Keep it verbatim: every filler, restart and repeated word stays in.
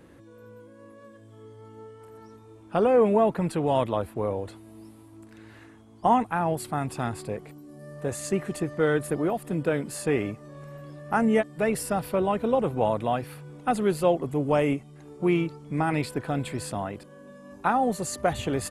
Hello and welcome to Wildlife World. Aren't owls fantastic? They're secretive birds that we often don't see, and yet they suffer, like a lot of wildlife, as a result of the way we manage the countryside. Owls are specialists